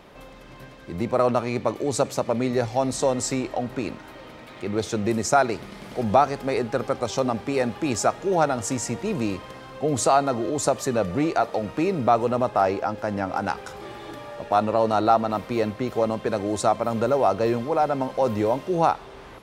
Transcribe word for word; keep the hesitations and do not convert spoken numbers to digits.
Hindi pa raw nakikipag-usap sa pamilya Honson si Ongpin. Kinwestiyon din ni Sally kung bakit may interpretasyon ng P N P sa kuha ng C C T V kung saan nag-uusap sina Bri at Ongpin bago namatay ang kanyang anak. Paano raw nalaman ng P N P kung anong pinag-uusapan ng dalawa gayong wala namang audio ang kuha?